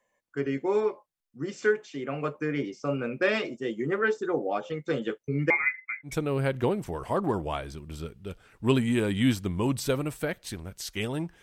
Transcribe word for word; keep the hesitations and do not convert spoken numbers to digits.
그리고 research 이런 것들이 있었는데 이제 University of Washington 이제 공대 Nintendo had going for it hardware-wise. It was uh, really uh, used the Mode seven effects, you know, that scaling.